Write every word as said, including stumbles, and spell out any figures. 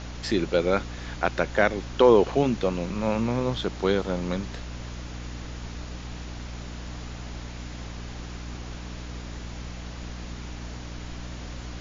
decir, ¿verdad? Atacar todo junto, no, no, no, no se puede realmente.